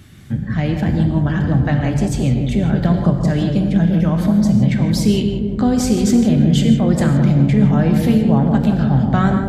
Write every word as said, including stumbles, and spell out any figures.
喺發現奧密克戎病例之前，珠海當局就已經採取咗封城嘅措施。該市星期五宣布暫停珠海飛往北京嘅航班。